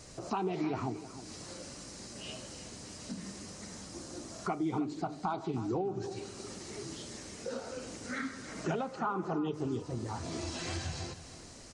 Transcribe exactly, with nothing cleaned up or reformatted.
सत्ता में भी रहा हूं। कभी हम सत्ता के लोभ से गलत काम करने के लिए तैयार हैं।